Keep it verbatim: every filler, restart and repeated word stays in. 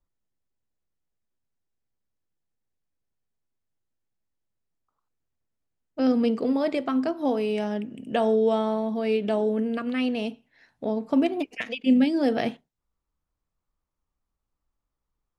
Ừ, mình cũng mới đi Bangkok hồi ờ, đầu ờ, hồi đầu năm nay nè. Ủa, không biết nhà bạn đi tìm mấy người vậy?